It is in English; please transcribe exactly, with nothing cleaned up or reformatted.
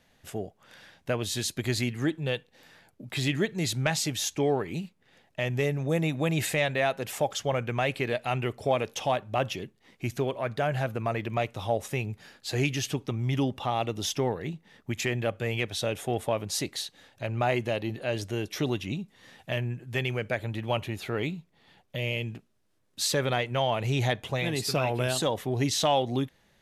For that was just because he'd written it, because he'd written this massive story, and then when he when he found out that Fox wanted to make it under quite a tight budget, he thought, I don't have the money to make the whole thing, so he just took the middle part of the story, which ended up being episode four, five, and six, and made that in, as the trilogy, and then he went back and did one, two, three, and seven, eight, nine. He had plans to make himself. Well, he sold Luke.